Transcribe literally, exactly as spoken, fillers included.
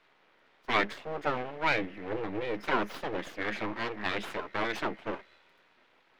在初中外语能力较次的学生安排小班上课。